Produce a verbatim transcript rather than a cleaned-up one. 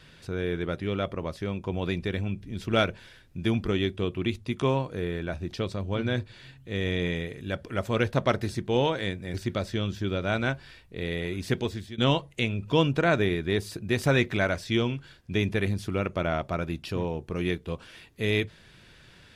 Se debatió la aprobación como de interés insular de un proyecto turístico, eh, Las Dichosas Wellness. Eh, la, la Foresta participó en, en participación ciudadana eh, y se posicionó en contra de, de, de esa declaración de interés insular para, para dicho proyecto. Eh,